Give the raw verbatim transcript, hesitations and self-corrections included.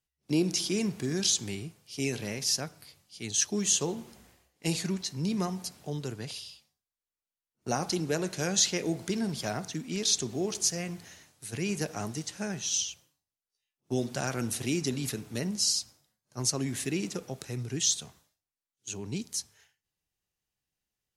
Neemt geen beurs mee, geen reiszak, geen schoeisel en groet niemand onderweg. Laat in welk huis gij ook binnengaat, uw eerste woord zijn vrede aan dit huis. Woont daar een vredelievend mens, dan zal uw vrede op hem rusten. Zo niet,